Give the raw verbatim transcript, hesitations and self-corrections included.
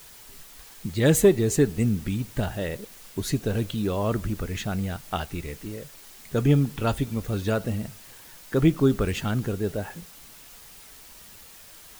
जैसे जैसे दिन बीतता है उसी तरह की और भी परेशानियां आती रहती है। कभी हम ट्रैफिक में फंस जाते हैं, कभी कोई परेशान कर देता है।